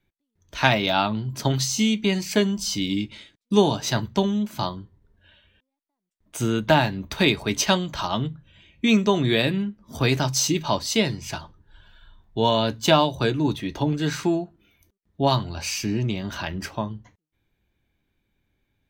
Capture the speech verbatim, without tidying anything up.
太阳从西边升起，落向东方。子弹退回枪膛，运动员回到起跑线上。我交回录取通知书，忘了十年寒窗。